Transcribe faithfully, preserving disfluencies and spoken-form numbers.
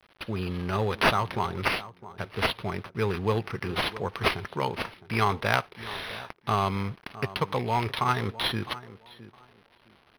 we know its outlines at this point really will produce four percent growth. Beyond that, um, it took a long time to